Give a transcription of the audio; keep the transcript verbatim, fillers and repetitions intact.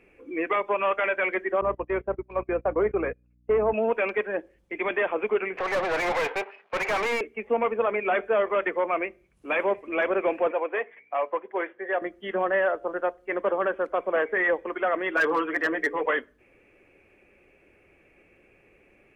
নিৰ্বাচনৰ কাৰণে তেওঁলোকে যি ধৰণৰ প্ৰতিৰক্ষামূলক ব্যৱস্থা গঢ়ি তোলে সেইসমূহো তেওঁলোকে ইতিমধ্যে সাজু কৰি তুলিছে বুলি আমি জানিব পাৰিছো। গতিকে আমি কিছু সময়ৰ পিছত আমি লাইভ পৰা দেখুৱাম, আমি লাইভত লাইভতে গম পোৱা যাব যে প্ৰতি পৰিস্থিতি আমি কি ধৰণে আচলতে তাত কেনেকুৱা ধৰণে চেষ্টা চলাই আছে এই সকলোবিলাক আমি লাইভৰ যোগেদি আমি দেখুৱাব পাৰিম।